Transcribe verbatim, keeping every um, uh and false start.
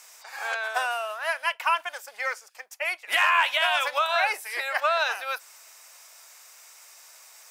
Uh, oh, man, that confidence of yours is contagious. Yeah, yeah, it was. Crazy. It was. It was.